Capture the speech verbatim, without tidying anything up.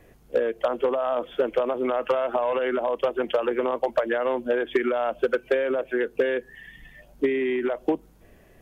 eh, tanto la Central Nacional de Trabajadores y las otras centrales que nos acompañaron, es decir, la C P T, la C G T y la C U T,